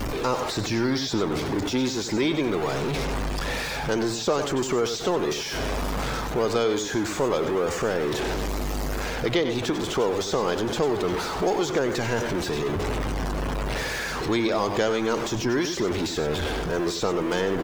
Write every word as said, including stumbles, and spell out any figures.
up to Jerusalem, with Jesus leading the way, and the disciples were astonished, while those who followed were afraid. Again, he took the twelve aside and told them what was going to happen to him. "We are going up to Jerusalem," he said, "and the Son of Man